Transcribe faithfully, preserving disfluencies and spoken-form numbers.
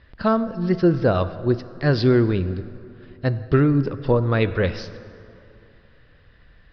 Come, little dove with azure wing, and brood upon my breast.